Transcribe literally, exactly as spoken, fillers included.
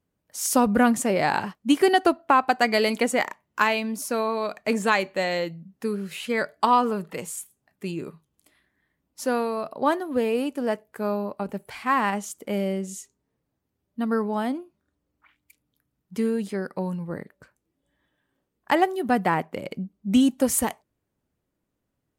Sobrang saya. Di ko na to papatagalin kasi I'm so excited to share all of this to you. So, one way to let go of the past is, number one, do your own work. Alam nyo ba dati, dito sa